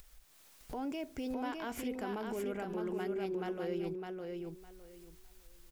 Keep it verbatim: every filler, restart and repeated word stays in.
Onge piny ma Afrika ma golo rabolo mang'eny maloyo Uganda.